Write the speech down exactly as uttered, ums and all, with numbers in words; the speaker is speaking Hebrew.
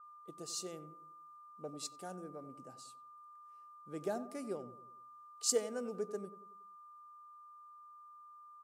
את השם במשכן ובמקדש. וגם כיום, כשאין לנו בית המקדש,